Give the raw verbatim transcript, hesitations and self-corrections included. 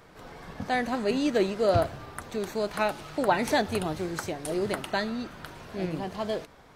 但是它唯一的一个就是说它不完善的地方，就是显得有点单一。嗯，你看它的